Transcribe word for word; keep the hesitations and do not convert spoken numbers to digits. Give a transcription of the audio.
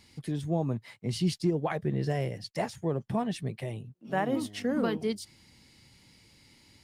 to this woman and she's still wiping his ass. That's where the punishment came. That is true. But did